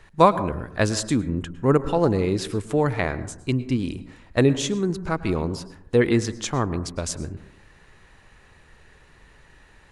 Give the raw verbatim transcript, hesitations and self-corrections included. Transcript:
Wagner, as a student, wrote a Polonaise for four hands in D, and in Schumann's Papillons there is a charming specimen.